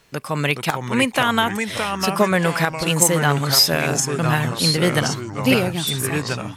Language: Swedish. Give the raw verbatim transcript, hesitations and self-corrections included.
då kommer det kapp. Om inte annat så kommer det nog kapp på insidan hos uh, de här individerna. Det är ganska individerna.